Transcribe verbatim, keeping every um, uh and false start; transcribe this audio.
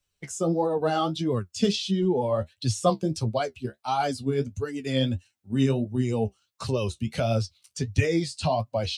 somewhere around you, or tissue, or just something to wipe your eyes with. Bring it in real, real close, because today's talk by